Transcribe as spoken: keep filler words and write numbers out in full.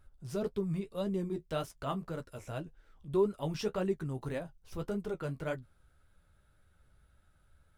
जर तुम्ही अनियमित तास काम करत असाल, दोन अंशकालिक नोकऱ्या, स्वतंत्र कंत्राट